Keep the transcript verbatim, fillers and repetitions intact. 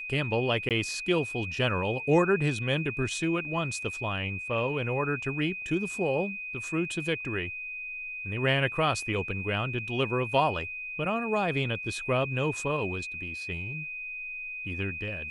Campbell, like a skillful general, ordered his men to pursue at once the flying foe in order to reap to the full the fruits of victory, and they ran across the open ground to deliver a volley. But on arriving at the scrub, no foe was to be seen, either dead